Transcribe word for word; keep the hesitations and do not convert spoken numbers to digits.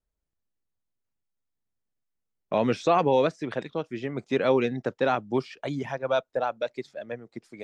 هو مش صعب، هو بس بيخليك تقعد في الجيم كتير قوي، لان انت بتلعب بوش اي حاجه بقى، بتلعب بقى كتف امامي وكتف